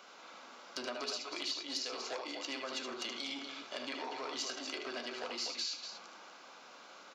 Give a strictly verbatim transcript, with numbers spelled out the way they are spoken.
The number sequence is seven four eight three one zero D E, and the overall is thirteen April nineteen forty-six.